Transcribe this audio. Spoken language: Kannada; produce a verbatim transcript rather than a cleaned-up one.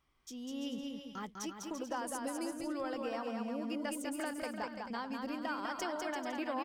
ಆ ಚಿಕ್ಕ ಹುಡುಗ ಸ್ವಿಮ್ಮಿಂಗ್ ಪೂಲ್ ಒಳಗೆ ಅವನ ಮೂಗಿಂದ ಸಿಂಬಳ ತೆಗ್ದ. ನಾವ್ ಇದರಿಂದ ಆಚೆ ಹೋಗೋಣ ನಡೀರೋ.